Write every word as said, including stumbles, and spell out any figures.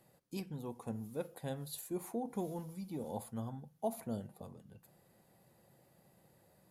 Ebenso können Webcams für Foto- und Videoaufnahmen offline verwendet werden.